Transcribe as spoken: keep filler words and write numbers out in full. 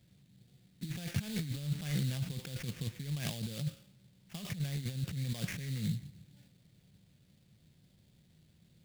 If I can't even find enough workers to fulfill my order, how can I even think about training?